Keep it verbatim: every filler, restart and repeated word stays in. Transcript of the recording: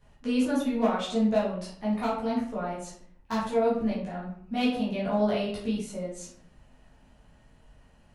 These must be washed and boned and cut lengthwise after opening them, making in all eight pieces.